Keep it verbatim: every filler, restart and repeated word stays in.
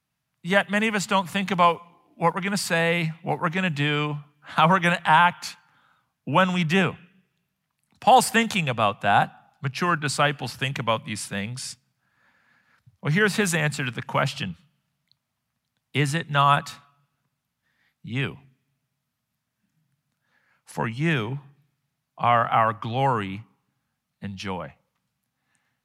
Yet many of us don't think about what we're going to say, what we're going to do, how we're going to act when we do. Paul's thinking about that. Mature disciples think about these things. Well, here's his answer to the question. Is it not you? For you are our glory and joy.